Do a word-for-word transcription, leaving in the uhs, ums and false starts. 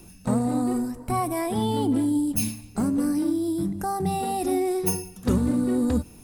お互いに思い込める